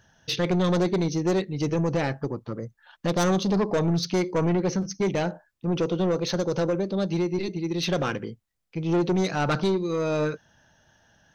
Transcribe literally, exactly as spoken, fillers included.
সেটা কিন্তু আমাদেরকে নিজেদের নিজেদের মধ্যে আয়ত্ত করতে হবে। তার কারণ হচ্ছে দেখো, কমিউনিকেশন স্কিলটা তুমি যতজন লোকের সাথে কথা বলবে তোমার ধীরে ধীরে ধীরে ধীরে সেটা বাড়বে। কিন্তু যদি তুমি আহ, বাকি